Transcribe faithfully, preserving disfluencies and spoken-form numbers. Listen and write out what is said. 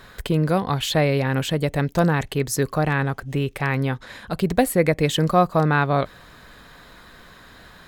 Kinga a Selye János Egyetem tanárképző karának dékánja, akit beszélgetésünk alkalmával